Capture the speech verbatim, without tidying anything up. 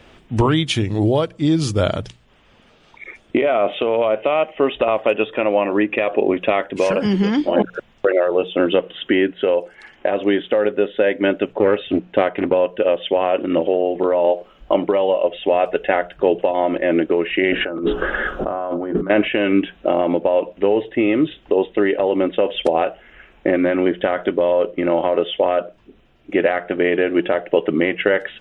breaching. What is that? Yeah, so I thought, first off, I just kind of want to recap what we've talked about sure. at mm-hmm. this point, bring our listeners up to speed. So as we started this segment, of course, and talking about uh, SWAT and the whole overall umbrella of SWAT, the tactical bomb and negotiations, um, we've mentioned um, about those teams, those three elements of SWAT, and then we've talked about, you know, how does SWAT get activated. We talked about the matrix.